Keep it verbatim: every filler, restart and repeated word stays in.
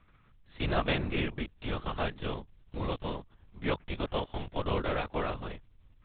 চীনা বেংগীৰ বিত্তীয় সাহায্য মূলতঃ ব্যক্তিগত সম্পদৰ দ্বাৰা কৰা হয়।